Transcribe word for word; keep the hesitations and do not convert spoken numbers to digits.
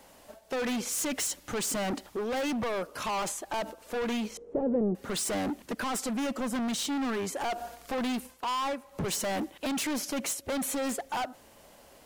thirty-six percent. Labor costs up forty-seven percent. The cost of vehicles and machineries up forty-five percent. Interest expenses up